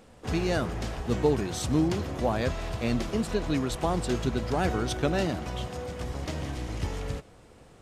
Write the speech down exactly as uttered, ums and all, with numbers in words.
p m The boat is smooth, quiet, and instantly responsive to the driver's commands.